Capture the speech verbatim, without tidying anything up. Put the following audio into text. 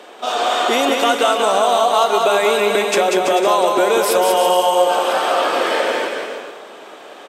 این قدم ها اربعین به کربلا برسان.